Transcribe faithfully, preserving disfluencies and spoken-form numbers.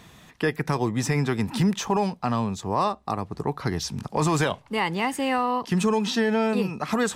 깨끗하고 위생적인 김초롱 아나운서와 알아보도록 하겠습니다. 어서 오세요. 네, 안녕하세요. 김초롱 씨는 예. 하루에